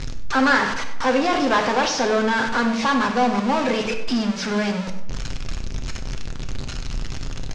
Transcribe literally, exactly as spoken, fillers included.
Amat havia arribat a Barcelona amb fama d'home molt ric i influent.